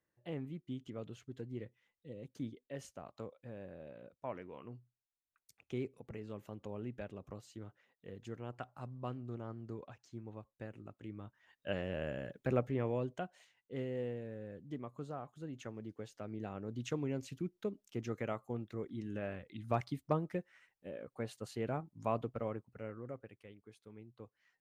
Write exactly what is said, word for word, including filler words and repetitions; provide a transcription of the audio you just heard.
M V P ti vado subito a dire eh, chi è stato eh, Paolo Egonu, che ho preso al Fantoli per la prossima eh, giornata, abbandonando Akimova per la prima, eh, per la prima volta. Eh, ma cosa, cosa diciamo di questa Milano? Diciamo innanzitutto che giocherà contro il, il Vakif Bank eh, questa sera. Vado però a recuperare l'ora perché in questo momento